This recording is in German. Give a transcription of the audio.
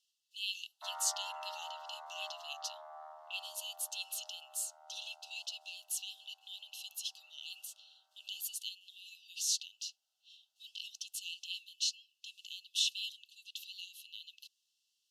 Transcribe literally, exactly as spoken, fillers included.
Jetzt steigen gerade wieder beide weiter. Einerseits die Inzidenz, die liegt heute bei zweihundertneunundvierzig Komma eins und das ist ein neuer Höchststand. Und auch die Zahl der Menschen, die mit einem schweren Covid-Verlauf in einem